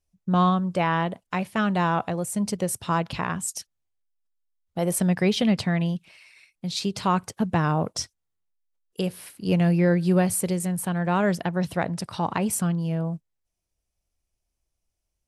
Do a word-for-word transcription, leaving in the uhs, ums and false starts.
Mom, Dad, I found out, I listened to this podcast by this immigration attorney, and she talked about if, you know, your U S citizen son or daughters ever threaten to call ICE on you,